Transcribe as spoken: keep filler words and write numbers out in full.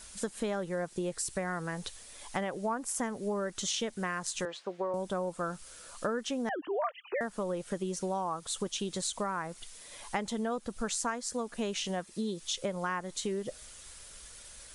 the failure of the experiment, and at once sent word to shipmasters the world over, urging them to look carefully for these logs which he described, and to note the precise location of each in latitude